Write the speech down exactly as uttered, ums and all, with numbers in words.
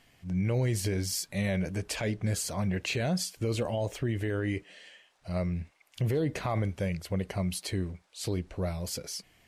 the noises and the tightness on your chest. Those are all three very, um, very common things when it comes to sleep paralysis.